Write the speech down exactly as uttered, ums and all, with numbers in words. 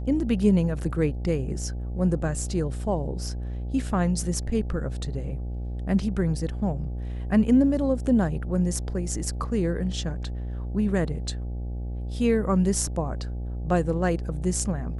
In the beginning of the great days, when the Bastille falls, he finds this paper of today, and he brings it home, and in the middle of the night, when this place is clear and shut, we read it. Here on this spot, by the light of this lamp,